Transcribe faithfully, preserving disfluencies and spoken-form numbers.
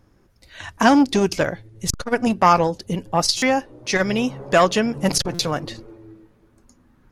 Almdudler is currently bottled in Austria, Germany, Belgium and Switzerland.